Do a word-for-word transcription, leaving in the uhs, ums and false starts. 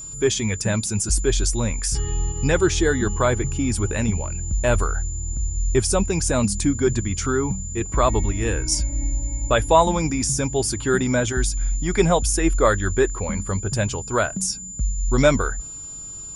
phishing attempts, and suspicious links. Never share your private keys with anyone, ever. If something sounds too good to be true, it probably is. By following these simple security measures, you can help safeguard your Bitcoin from potential threats. Remember,